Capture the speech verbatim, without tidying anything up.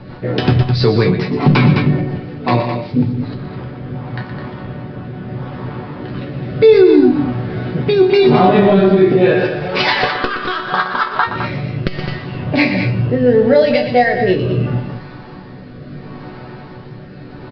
So wait. Oh. Pew! Pew pew! I only want to do this. This is really good therapy.